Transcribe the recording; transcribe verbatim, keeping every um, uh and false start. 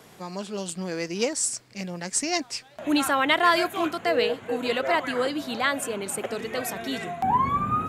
Vamos los nueve diez en un accidente. Unisabana Radio punto T V cubrió el operativo de vigilancia en el sector de Teusaquillo.